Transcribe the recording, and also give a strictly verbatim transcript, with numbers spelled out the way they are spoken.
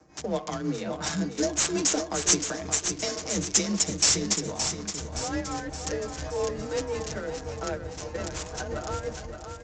Or Armio. Let's meet the artsy friends and dented sensual. My art is for miniature art. It's an art.